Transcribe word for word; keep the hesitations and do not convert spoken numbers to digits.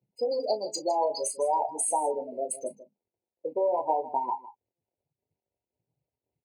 Timmy and the geologist were at his side in an instant. The girl held back.